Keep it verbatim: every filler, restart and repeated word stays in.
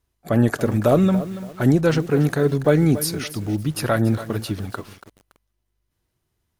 По некоторым данным, они даже проникают в больницы, чтобы убить раненых противников.